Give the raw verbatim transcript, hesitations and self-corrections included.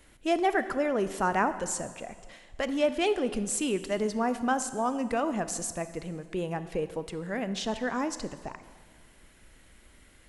He had never clearly thought out the subject, but he had vaguely conceived that his wife must long ago have suspected him of being unfaithful to her and shut her eyes to the fact.